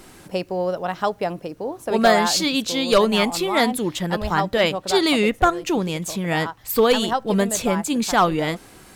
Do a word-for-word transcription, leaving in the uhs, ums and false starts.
我们是一支由年轻人组成的团队，致力于帮助年轻人，所以我们前进校园，